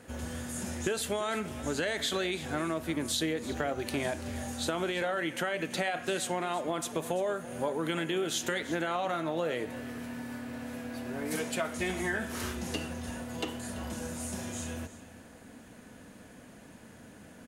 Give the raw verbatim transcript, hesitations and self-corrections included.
This one was actually, I don't know if you can see it, you probably can't. Somebody had already tried to tap this one out once before. What we're going to do is straighten it out on the lathe. So we're going to get it chucked in here.